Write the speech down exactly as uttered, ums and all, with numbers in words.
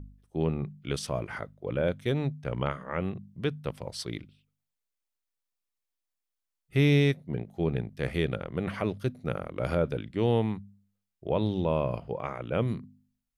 تكون لصالحك، ولكن تمعن بالتفاصيل. هيك منكون انتهينا من حلقتنا لهذا اليوم، والله أعلم.